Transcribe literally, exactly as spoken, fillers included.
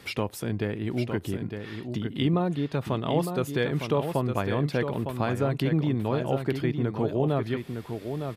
Impfstoffs in der E U gegeben. Die E M A geht davon aus, dass der Impfstoff von BioNTech und Pfizer gegen die neu aufgetretene Coronavirus